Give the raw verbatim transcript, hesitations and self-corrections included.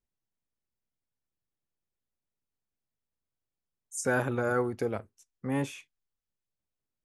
سهلة أوي طلعت. ماشي.